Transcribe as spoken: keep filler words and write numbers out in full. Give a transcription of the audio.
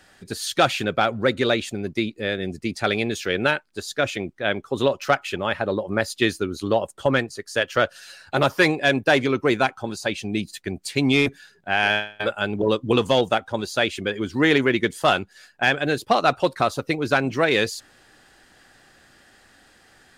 discussion about regulation in the de- uh, in the detailing industry, and that discussion um, caused a lot of traction. I had a lot of messages, there was a lot of comments, et cetera. And I think, um, Dave, you'll agree that conversation needs to continue, uh, and we'll we'll evolve that conversation. But it was really, really good fun. Um, and as part of that podcast, I think it was Andreas